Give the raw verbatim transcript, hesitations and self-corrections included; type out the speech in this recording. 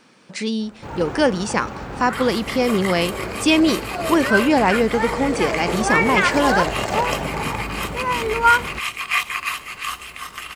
之一有个理想发布了一篇名为《揭秘为何越来越多的空姐来理想卖车了》的